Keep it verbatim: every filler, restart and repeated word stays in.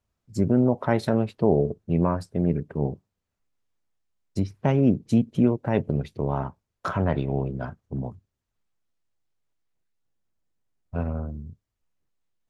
自分の会社の人を見回してみると、実際 ジーティーオー タイプの人はかなり多いなと思う。うん。